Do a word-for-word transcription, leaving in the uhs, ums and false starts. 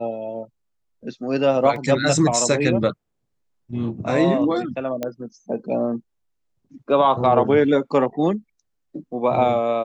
اسمه ايه ده، راح بعد كده جاب لك أزمة السكن عربيه. بقى. مم. اه الله أيوه. يسلم على ازمه السكن. جاب لك هو عربيه اللي هي الكراكون، وبقى